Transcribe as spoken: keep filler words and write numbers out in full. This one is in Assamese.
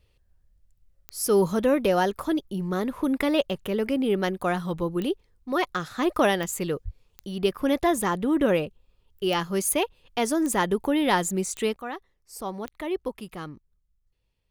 চৌহদৰ দেৱালখন ইমান সোনকালে একেলগে নিৰ্মাণ কৰা হ'ব বুলি মই আশাই কৰা নাছিলো! ই দেখোন এটা যাদুৰ দৰে! এয়া হৈছে এজন যাদুকৰী ৰাজমিস্ত্ৰীয়ে কৰা চমৎকাৰী পকী কাম।